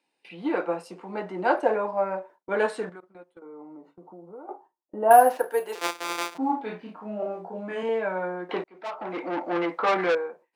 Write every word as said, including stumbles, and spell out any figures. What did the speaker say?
Puis, heu, bah, c'est pour mettre des notes alors, heu, bah, là c'est le bloc-notes, heu, on met ce qu'on veut. Là, ça peut être des coupes et puis qu'on qu'on met, heu, quelque part qu'on les on on les colle, heu